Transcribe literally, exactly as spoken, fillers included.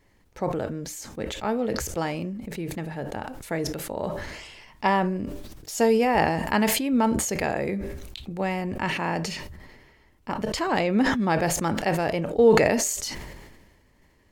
problems, which I will explain if you've never heard that phrase before. Um, so yeah, and a few months ago when I had, at the time, my best month ever in August,